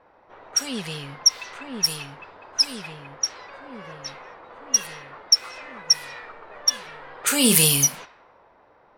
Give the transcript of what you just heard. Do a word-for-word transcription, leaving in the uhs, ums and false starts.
Preview, preview, preview, preview, preview, preview, preview.